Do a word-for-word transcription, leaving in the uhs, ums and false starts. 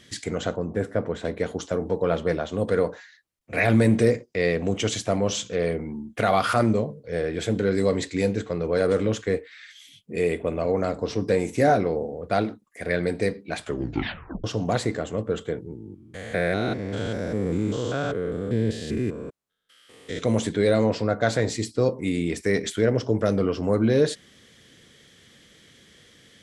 que nos acontezca, pues hay que ajustar un poco las velas, ¿no? Pero realmente eh, muchos estamos eh, trabajando. Eh, yo siempre les digo a mis clientes cuando voy a verlos que eh, cuando hago una consulta inicial o tal, que realmente las preguntas no son básicas, ¿no? Pero es que es como si tuviéramos una casa, insisto, y este, estuviéramos comprando los muebles